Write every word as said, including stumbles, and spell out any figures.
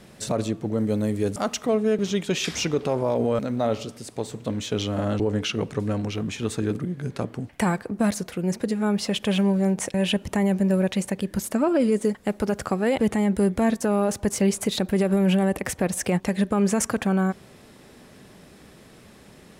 bardziej pogłębionej wiedzy. Aczkolwiek, jeżeli ktoś się przygotował w należyty sposób, to myślę, że było większego problemu, żeby się dostać do drugiego etapu. Tak, bardzo trudny. Spodziewałam się, szczerze mówiąc, że pytania będą raczej z takiej podstawowej wiedzy podatkowej. Pytania były bardzo specjalistyczne, powiedziałabym, że nawet eksperckie. Także byłam zaskoczona.